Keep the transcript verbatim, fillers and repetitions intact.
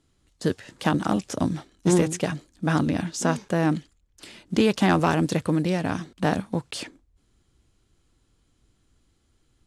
typ kan allt om estetiska mm. behandlingar. Så att eh, det kan jag varmt rekommendera där. Och